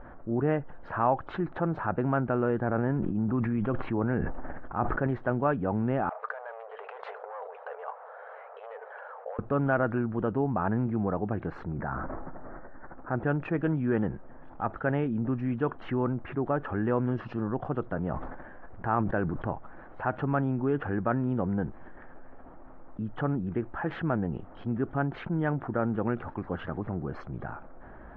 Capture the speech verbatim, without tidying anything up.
올해 사억 칠천사백만 달러에 달하는 인도주의적 지원을 아프가니스탄과 영내 아프간 난민들에게 제공하고 있다며 이는 어떤 나라들보다도 많은 규모라고 밝혔습니다. 한편 최근 유엔은 아프간의 인도주의적 지원 필요가 전례 없는 수준으로 커졌다며 다음 달부터 사천만 인구의 절반이 넘는 이천이백팔십만 명이 긴급한 식량 불안정을 겪을 것이라고 경고했습니다.